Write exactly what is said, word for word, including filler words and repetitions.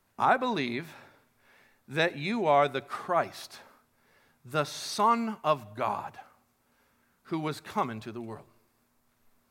I believe that you are the Christ, the Son of God, who was come into the world.